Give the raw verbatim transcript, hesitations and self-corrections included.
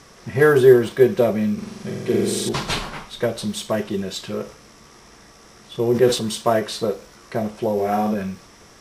Hare's ear is good dubbing. It gives, it's got some spikiness to it. So we'll get some spikes that kind of flow out, and